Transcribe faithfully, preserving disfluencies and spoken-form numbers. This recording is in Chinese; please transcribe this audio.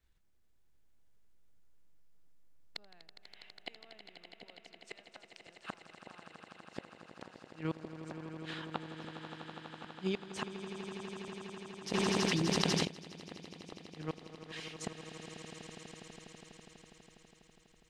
对，因为你如果直接放铁塔的话，也是这个你这个冰